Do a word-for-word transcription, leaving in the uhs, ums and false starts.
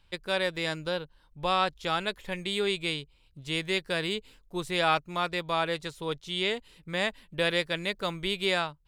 साढ़े घरै दे अंदर ब्हा अचानक ठंडी होई गेई, जेह्दे करी कुसै आतमा दे बारे च सोचियै में डरै कन्नै कंबी गेआ।